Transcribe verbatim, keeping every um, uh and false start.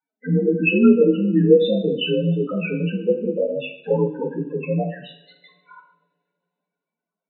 Como profesor de un diversas versiones de canciones interpretadas por los propios personajes.